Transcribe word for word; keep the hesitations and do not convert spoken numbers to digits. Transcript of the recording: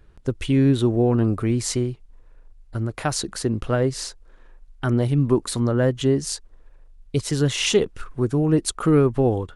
The pews are worn and greasy, and the cassocks in place, and the hymn books on the ledges. It is a ship with all its crew aboard,